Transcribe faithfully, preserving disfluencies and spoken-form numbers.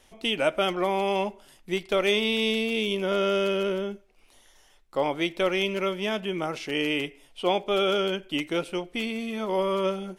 Petit lapin blanc, Victorine. Quand Victorine revient du marché, son petit cœur soupire.